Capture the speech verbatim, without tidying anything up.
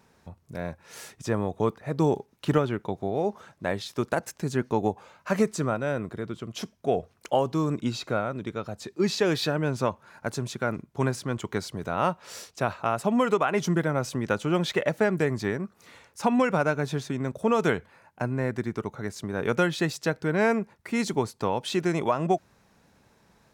네, 이제 뭐 곧 해도 길어질 거고 날씨도 따뜻해질 거고 하겠지만은 그래도 좀 춥고 어두운 이 시간 우리가 같이 으쌰으쌰 하면서 아침 시간 보냈으면 좋겠습니다. 자, 아, 선물도 많이 준비해놨습니다. 조정식의 에프엠 대행진 선물 받아가실 수 있는 코너들 안내해드리도록 하겠습니다. 여덟 시에 시작되는 퀴즈 고스톱 시드니 왕복